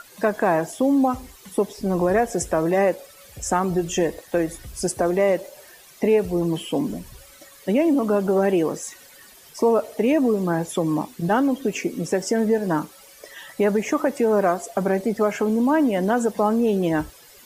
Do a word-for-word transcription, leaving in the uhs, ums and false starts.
какая сумма, собственно говоря, составляет сам бюджет, то есть составляет требуемую сумму. Но я немного оговорилась. Слово «требуемая сумма» в данном случае не совсем верна. Я бы еще хотела раз обратить ваше внимание на заполнение